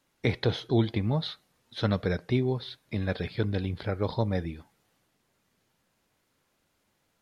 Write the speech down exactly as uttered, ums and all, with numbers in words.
Estos últimos son operativos en la región del infrarrojo medio.